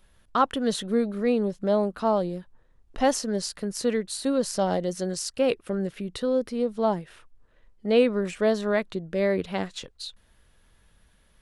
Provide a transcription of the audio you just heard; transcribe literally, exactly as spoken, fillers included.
Optimists grew green with melancholia. Pessimists considered suicide as an escape from the futility of life. Neighbors resurrected buried hatchets.